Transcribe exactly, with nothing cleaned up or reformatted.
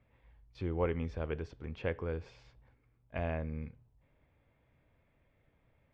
to what it means to have a discipline checklist. And